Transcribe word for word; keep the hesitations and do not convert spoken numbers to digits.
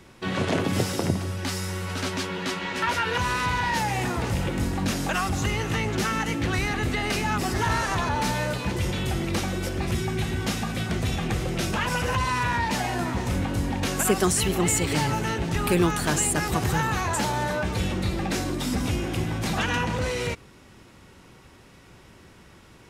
C'est en suivant ses rêves que l'on trace sa propre route.